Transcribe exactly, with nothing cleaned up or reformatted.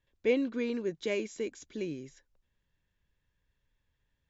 Bin green with J six, please.